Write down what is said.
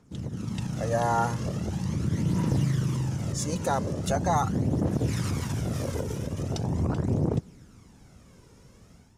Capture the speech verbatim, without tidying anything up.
Kaya sikap, tiyaga.